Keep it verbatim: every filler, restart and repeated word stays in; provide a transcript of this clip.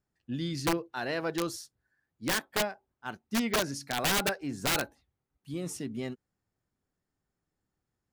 Lísio, Arévagios, Yaca, Artigas, Escalada e Zárate. Piense bien.